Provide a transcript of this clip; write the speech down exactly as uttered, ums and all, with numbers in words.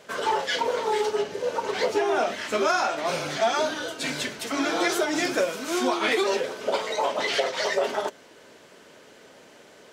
Tiens, ça va? Hein? tu, tu, tu peux me le dire cinq minutes? Ouais.